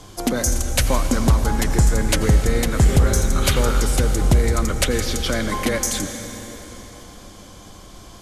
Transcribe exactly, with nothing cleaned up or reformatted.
Fuck them other niggas anyway, they ain't a threat. I focus every day on the place you're trying to get to.